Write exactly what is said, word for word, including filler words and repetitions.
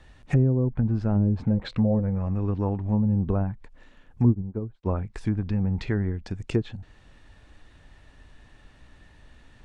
Hale opened his eyes next morning on the little old woman in black, moving ghost-like through the dim interior to the kitchen.